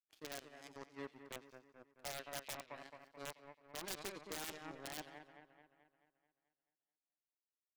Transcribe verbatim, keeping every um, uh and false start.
share the angle here because the, the cars are showing up. So I'm going to take it down to the left.